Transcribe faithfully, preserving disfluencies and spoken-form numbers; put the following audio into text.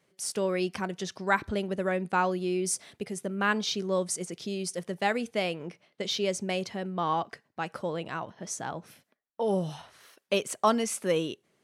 story, kind of just grappling with her own values because the man she loves is accused of the very thing that she has made her mark by calling out herself. Oh, it's honestly,